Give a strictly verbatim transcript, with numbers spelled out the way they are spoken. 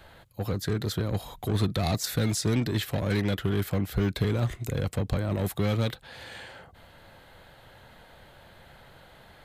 auch erzählt, dass wir auch große Darts-Fans sind. Ich vor allen Dingen natürlich von Phil Taylor, der ja vor ein paar Jahren aufgehört hat.